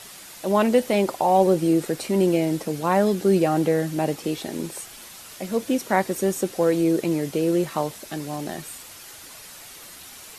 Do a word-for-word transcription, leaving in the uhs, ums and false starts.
I wanted to thank all of you for tuning in to Wild Blue Yonder Meditations. I hope these practices support you in your daily health and wellness.